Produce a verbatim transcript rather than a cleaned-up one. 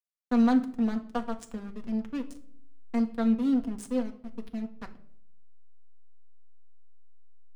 From month to month the hostility increased, and from being concealed it became public.